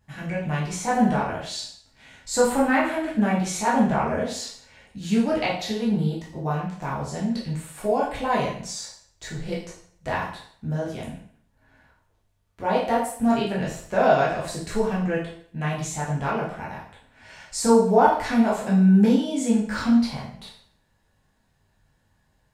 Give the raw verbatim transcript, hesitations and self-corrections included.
nine hundred ninety-seven dollars. So for nine hundred ninety-seven dollars, you would actually need one thousand four clients to hit that million. Right? That's not even a third of the two hundred ninety-seven dollar product. So what kind of amazing content